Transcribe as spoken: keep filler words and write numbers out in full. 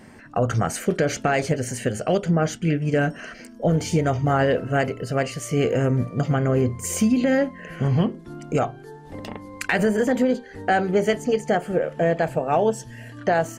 Automas Futterspeicher, das ist für das Automas-Spiel wieder. Und hier nochmal, soweit ich das sehe, ähm, nochmal neue Ziele. Mhm. Ja. Also es ist natürlich, ähm, wir setzen jetzt dafür, äh, da voraus, dass